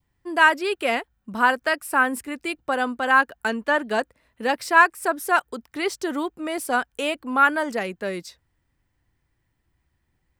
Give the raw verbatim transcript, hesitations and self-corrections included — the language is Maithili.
तीरंदाजीकेँ भारतक सांस्कृतिक परम्पराक अन्तर्गत रक्षाक सबसँ उत्कृष्ट रूपमे सँ एक मानल जाइत अछि।